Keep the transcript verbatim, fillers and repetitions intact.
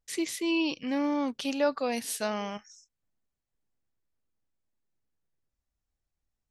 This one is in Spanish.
Sí, sí, no, qué loco eso.